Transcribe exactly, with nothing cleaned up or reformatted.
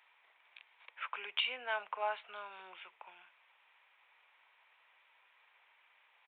включи нам классную музыку